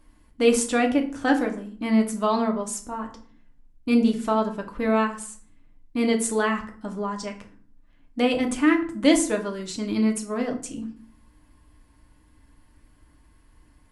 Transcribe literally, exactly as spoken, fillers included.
They strike it cleverly in its vulnerable spot, in default of a cuirass, in its lack of logic. They attacked this revolution in its royalty.